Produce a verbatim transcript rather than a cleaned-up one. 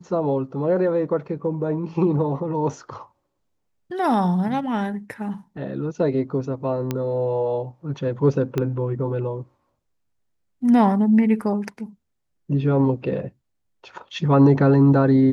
sa molto, magari avevi qualche compagnino losco. No, è una marca. Eh, lo sai che cosa fanno, cioè cosa è Playboy come loro? No, non mi ricordo. Diciamo che ci ci fanno i calendari